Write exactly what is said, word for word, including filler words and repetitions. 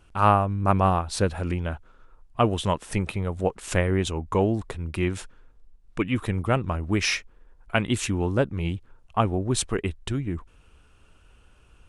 "Ah, mamma," said Helena, "I was not thinking of what fairies or gold can give, but you can grant my wish, and if you will let me, I will whisper it to you."